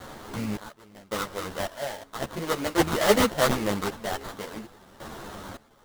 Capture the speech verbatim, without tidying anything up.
do not remember those at all. I can remember the other party members' backstories.